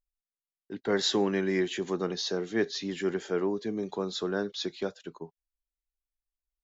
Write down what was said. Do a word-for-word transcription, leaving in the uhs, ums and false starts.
Il-persuni li jirċievu dan is-servizz jiġu riferuti minn konsulent psikjatriku.